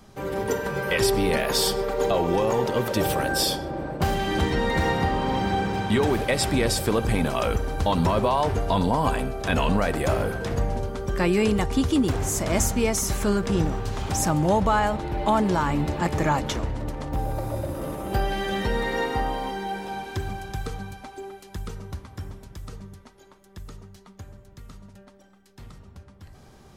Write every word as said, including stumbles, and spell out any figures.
S B S, a world of difference. You're with S B S Filipino on mobile, online and on radio. Kayo'y nakikinig sa S B S Filipino sa mobile, online at radyo.